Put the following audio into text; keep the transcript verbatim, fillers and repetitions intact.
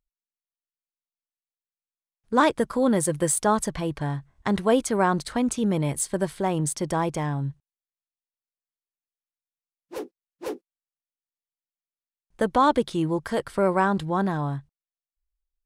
Light the corners of the starter paper and wait around twenty minutes for the flames to die down. The barbecue will cook for around one hour.